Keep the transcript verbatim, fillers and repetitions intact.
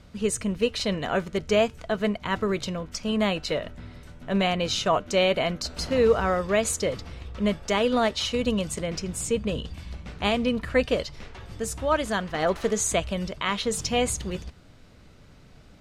his conviction over the death of an Aboriginal teenager. A man is shot dead and two are arrested in a daylight shooting incident in Sydney. And in cricket, the squad is unveiled for the second Ashes Test with